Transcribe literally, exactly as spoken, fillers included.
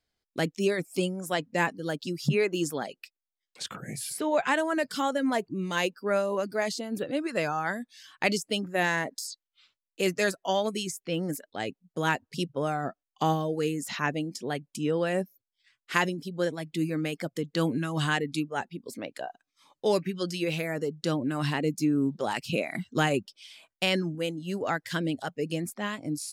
Like there are things like that that like you hear these like. That's crazy. So I don't want to call them like microaggressions, but maybe they are. I just think that is there's all these things that like Black people are always having to like deal with. Having people that like do your makeup that don't know how to do Black people's makeup. Or people do your hair that don't know how to do Black hair. Like, and when you are coming up against that and